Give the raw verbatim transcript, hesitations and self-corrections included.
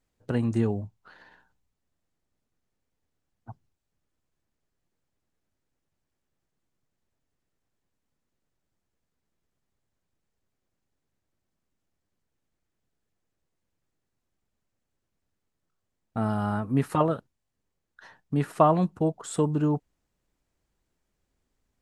Aprendeu. Ah, me fala, me fala um pouco sobre o